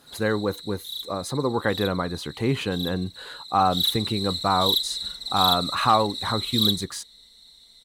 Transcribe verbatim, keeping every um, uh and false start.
there with with uh, some of the work I did on my dissertation, and um, thinking about um, how how humans ex-